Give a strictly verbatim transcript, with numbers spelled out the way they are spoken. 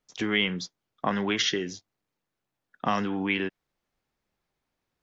dreams, and wishes, and will